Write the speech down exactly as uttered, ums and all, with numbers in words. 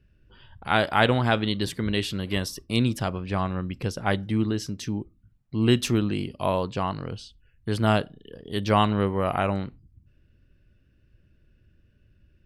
I, I don't have any discrimination against any type of genre because I do listen to literally all genres. There's not a genre where I don't